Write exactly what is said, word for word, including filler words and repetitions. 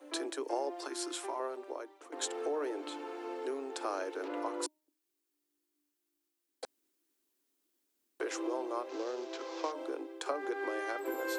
into all places far and wide twixt Orient, noontide, and Occident. Fish will not learn to hug and tug at my happiness.